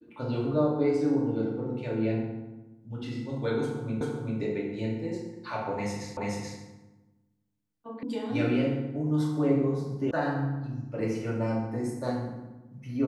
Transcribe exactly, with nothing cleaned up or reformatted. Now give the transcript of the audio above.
Cuando yo jugaba P S uno, yo recuerdo que habían muchísimos juegos como in como independientes japoneses poneses. Y Ya. habían unos juegos de tan impresionantes, tan, Dios